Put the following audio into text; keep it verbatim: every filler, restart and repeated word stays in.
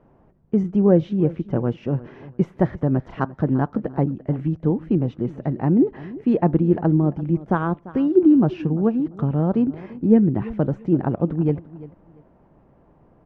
ازدواجية في التوجه. استخدمت حق النقد أي الفيتو في مجلس الأمن في أبريل الماضي لتعطيل مشروع قرار يمنح فلسطين العضوية